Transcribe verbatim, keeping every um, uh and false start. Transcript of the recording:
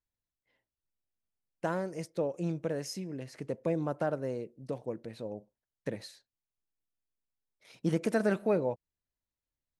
tan esto impredecibles que te pueden matar de dos golpes o tres. ¿Y de qué trata el juego?